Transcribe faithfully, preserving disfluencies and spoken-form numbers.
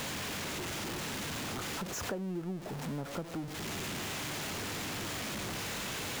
Отскани руку, наркоту.